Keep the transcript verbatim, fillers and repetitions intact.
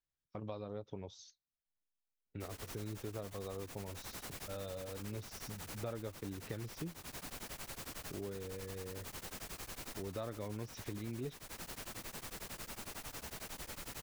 أربع درجات ونص. من أعتقد إن أنت أربع درجات ونص. آه نص درجة في الكيمستري و... ودرجة ونص في الإنجليش.